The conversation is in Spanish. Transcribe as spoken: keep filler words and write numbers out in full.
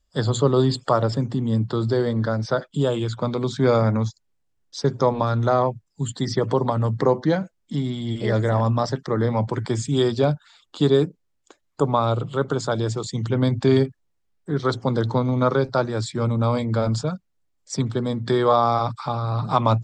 Eso solo dispara sentimientos de venganza y ahí es cuando los ciudadanos se toman la justicia por mano propia y agravan Exacto. más el problema, porque si ella quiere tomar represalias o simplemente eh, responder con una retaliación, una venganza, simplemente va a, a matar